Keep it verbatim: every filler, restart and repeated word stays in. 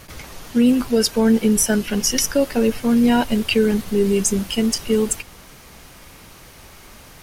Ring was born in San Francisco, California and currently lives in Kentfield.